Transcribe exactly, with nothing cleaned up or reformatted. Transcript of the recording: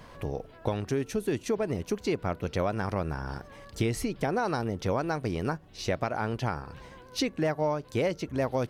또 공주의 추수 초반에 축제 발도 재완나로나 계시 장나나는 재완낭배이나 셰발 앙창 직래고 계직래고